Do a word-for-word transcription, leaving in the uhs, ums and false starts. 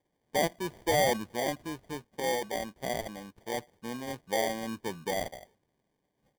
Jesse Stubbs launches his twelve on time and collects numerous volumes of data.